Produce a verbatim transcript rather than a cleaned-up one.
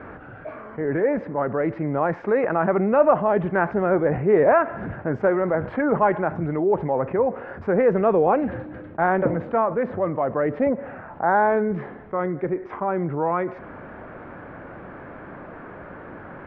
Here it is, vibrating nicely, and I have another hydrogen atom over here, and so remember I have two hydrogen atoms in a water molecule, so here's another one, and I'm going to start this one vibrating, and if I can get it timed right,